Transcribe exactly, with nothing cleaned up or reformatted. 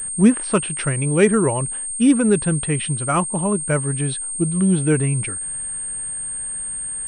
With such a training later on, even the temptations of alcoholic beverages would lose their danger.